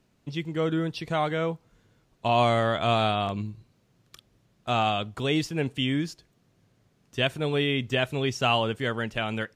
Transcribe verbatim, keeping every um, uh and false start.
you can go to in Chicago are um, uh, Glazed and Infused. Definitely, definitely solid if you're ever in town. They're